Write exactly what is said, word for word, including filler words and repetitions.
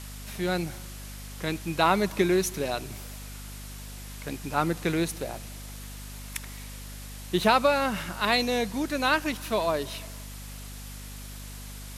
führen, könnten damit gelöst werden. Könnten damit gelöst werden. Ich habe eine gute Nachricht für euch.